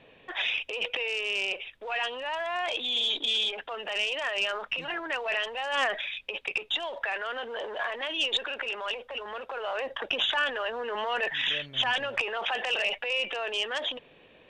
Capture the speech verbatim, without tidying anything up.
este guarangada y, y espontaneidad, digamos, que no es una guarangada este que choca, ¿no? No, a nadie yo creo que le molesta el humor cordobés porque es sano, es un humor Realmente. sano que no falta el respeto ni demás, sino